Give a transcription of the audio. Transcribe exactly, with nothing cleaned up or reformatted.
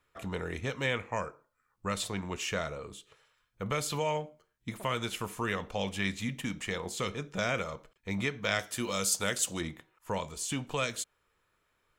documentary, Hitman Hart, Wrestling with Shadows. And best of all, you can find this for free on Paul J's YouTube channel, so hit that up and get back to us next week for all the suplex,